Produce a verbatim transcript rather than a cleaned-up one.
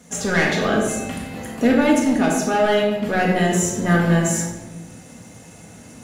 Tarantulas. Their bites can cause swelling, redness, numbness,